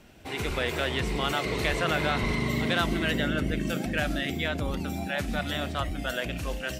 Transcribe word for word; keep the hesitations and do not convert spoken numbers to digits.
ठीक है भाई का ये सामान आपको कैसा लगा? अगर आपने मेरे चैनल अब तक सब्सक्राइब नहीं किया तो सब्सक्राइब कर लें और साथ में बेल आइकन को प्रेस